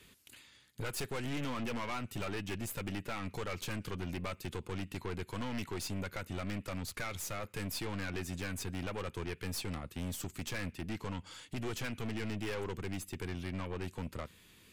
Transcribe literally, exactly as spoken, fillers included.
Grazie Quaglino, andiamo avanti. La legge di stabilità ancora al centro del dibattito politico ed economico. I sindacati lamentano scarsa attenzione alle esigenze di lavoratori e pensionati. Insufficienti, dicono, i duecento milioni di euro previsti per il rinnovo dei contratti.